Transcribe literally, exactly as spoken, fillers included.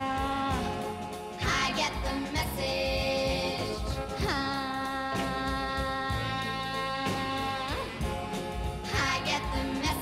I get the message. I get the message.